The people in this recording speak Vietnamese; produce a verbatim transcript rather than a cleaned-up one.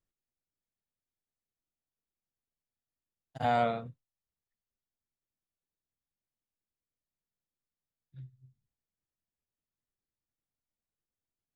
Ờ,